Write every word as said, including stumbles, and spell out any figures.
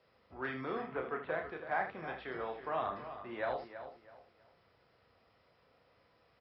Remove the protective packing material from the L C D.